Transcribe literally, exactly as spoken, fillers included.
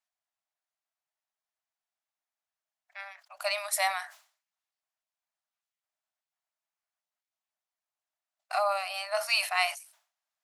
مم. وكريم أسامة. اه يعني لطيف عادي.